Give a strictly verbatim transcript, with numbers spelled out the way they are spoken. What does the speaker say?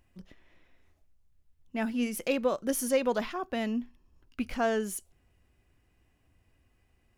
Now he's able, this is able to happen because